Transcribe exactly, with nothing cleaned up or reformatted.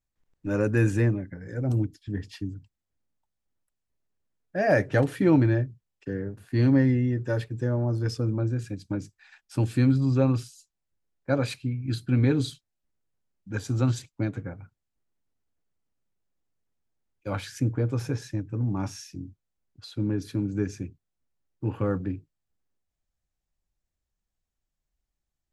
Não era dezena, cara. Era muito divertido. É, que é o filme, né? Que é o filme e acho que tem umas versões mais recentes, mas são filmes dos anos. Cara, acho que os primeiros desses anos cinquenta, cara. Eu acho que cinquenta ou sessenta no máximo. Os primeiros filmes desse, o Herbie.